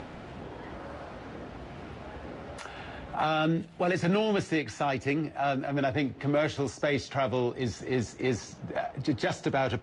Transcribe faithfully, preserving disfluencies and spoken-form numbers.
Um, well, it's enormously exciting. Um, I mean, I think commercial space travel is is is just about a